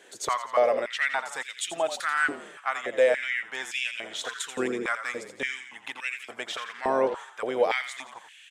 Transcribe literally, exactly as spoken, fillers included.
to talk about. I'm going to try not to take up too much time out of your day. I know you're busy. I know you're still touring and got things to do. You're getting ready for the big show tomorrow that we will obviously